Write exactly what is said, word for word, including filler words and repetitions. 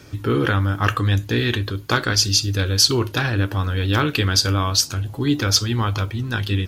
Pöörame argumenteeritud tagasisidele suurt tähelepanu ja jälgime sel aastal, kuidas võimaldab hinnakiri